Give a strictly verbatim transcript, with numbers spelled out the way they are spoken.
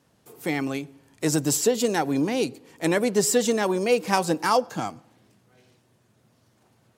family, is a decision that we make. And every decision that we make has an outcome.